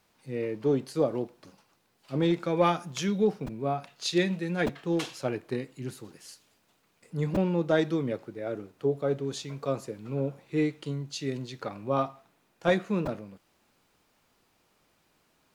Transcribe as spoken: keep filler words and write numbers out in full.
えー、ドイツはろっぷん、アメリカはじゅうごふんは遅延でないとされているそうです。日本の大動脈である東海道新幹線の平均遅延時間は台風などの